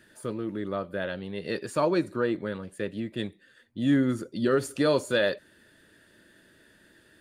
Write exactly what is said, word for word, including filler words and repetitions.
Absolutely love that. I mean, it, it's always great when, like I said, you can use your skill set